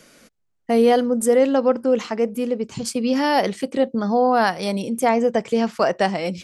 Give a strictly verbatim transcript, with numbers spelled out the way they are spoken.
هي الموتزاريلا برضو الحاجات دي اللي بيتحشي بيها، الفكرة ان هو يعني انت عايزة تاكليها في وقتها يعني